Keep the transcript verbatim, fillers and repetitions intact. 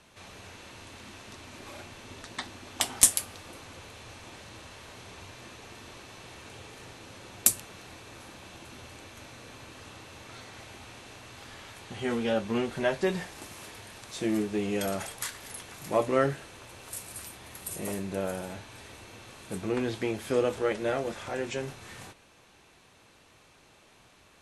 Here we got a balloon connected to the uh, bubbler, and uh, the balloon is being filled up right now with hydrogen.